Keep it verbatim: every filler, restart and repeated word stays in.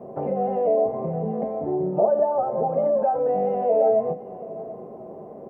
Mola wangu nisamehe.